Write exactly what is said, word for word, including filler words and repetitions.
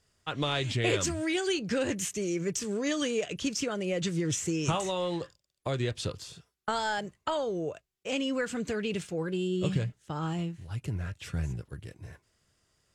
Not my jam. It's really good, Steve. It's really it keeps you on the edge of your seat. How long are the episodes? Um. Oh, anywhere from thirty to forty. Okay. Five. Liking that trend that we're getting in.